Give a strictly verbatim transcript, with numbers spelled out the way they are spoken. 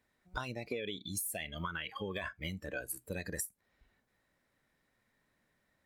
パイだけより一切飲まない方がメンタルはずっと楽です。